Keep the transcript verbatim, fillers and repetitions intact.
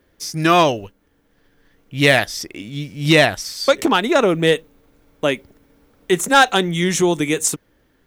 No. Yes. Y- yes. But come on, you got to admit, like, it's not unusual to get some